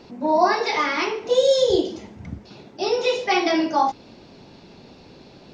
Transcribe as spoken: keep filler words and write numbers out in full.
bones and teeth. In this pandemic of